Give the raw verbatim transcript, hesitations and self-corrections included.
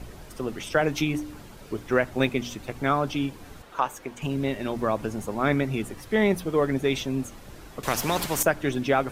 delivery strategies with direct linkage to technology, cost containment, and overall business alignment. He has experience with organizations across multiple sectors and geographies